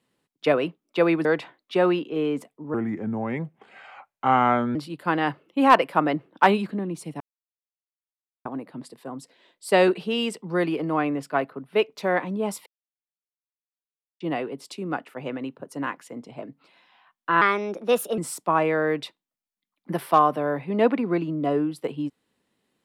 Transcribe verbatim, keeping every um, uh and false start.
Joey. Joey was third. Joey is really annoying. And you kind of, he had it coming. I You can only say that when it comes to films. So he's really annoying, this guy called Victor. And yes, you know, it's too much for him, and he puts an axe into him. And this inspired the father, who nobody really knows that he's